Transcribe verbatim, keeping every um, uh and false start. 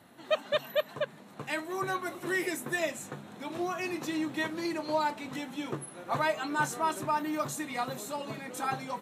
And rule number three is this. The more energy you give me, the more I can give you. All right? I'm not sponsored by New York City. I live solely and entirely off